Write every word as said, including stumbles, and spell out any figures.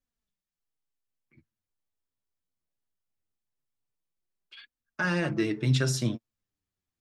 Ah, é, de repente assim.